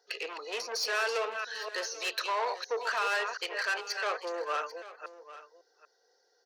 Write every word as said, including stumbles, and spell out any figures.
im Riesenslalom des Vitron-Pokals in Kranjska Gora.